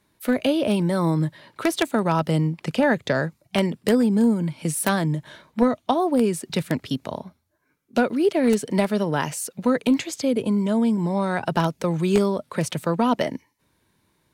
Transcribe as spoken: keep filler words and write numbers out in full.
For A A. Milne, Christopher Robin, the character, and Billy Moon, his son, were always different people. But readers, nevertheless, were interested in knowing more about the real Christopher Robin.